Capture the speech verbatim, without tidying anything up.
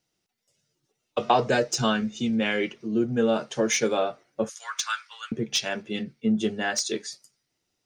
About that time he married Lyudmila Torsheva, a four-time Olympic champion in gymnastics.